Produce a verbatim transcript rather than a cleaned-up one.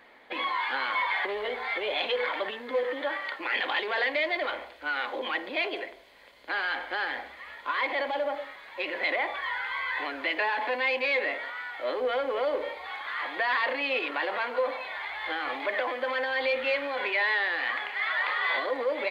ඔය ඇහි කම බින්දුව තියලා මන්න බලි බලන්න යන්නේ මං. ආ ඔය මැදියේද? ආ ආ ආයෙත් බලපන්. ඒක සරයක්. හොඳට අසනයි නේද? ඔව් ඔව් ඔව්. අද හරි බලපන්කෝ. ආ උඹට හොඳ මනවලේ ගේමු අපි. ආ ඔව් ඔව්